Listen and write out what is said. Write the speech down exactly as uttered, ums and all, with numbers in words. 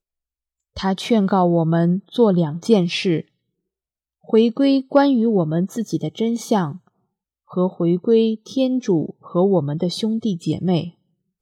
他劝告我们做两件事：回归关于我们自己的真相，和回归天主和我们的兄弟姐妹。